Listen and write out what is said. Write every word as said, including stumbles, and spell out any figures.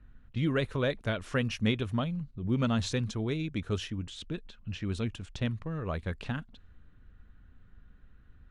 Do you recollect that French maid of mine, the woman I sent away because she would spit when she was out of temper like a cat?